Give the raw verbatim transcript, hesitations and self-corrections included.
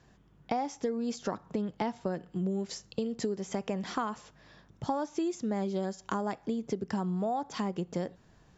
As the restructuring effort moves into the second half, policy measures are likely to become more targeted.